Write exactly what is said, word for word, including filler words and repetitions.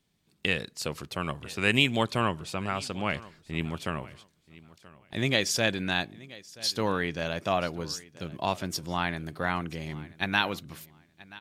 Yeah, so for turnovers. Yeah. So they need more turnovers somehow, some way. They need more turnovers. I think I said in that story that I thought it was the offensive line and the ground game, and that was before.